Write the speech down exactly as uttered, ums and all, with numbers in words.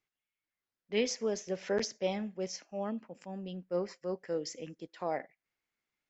This was the first band with Horn performing both vocals and guitar.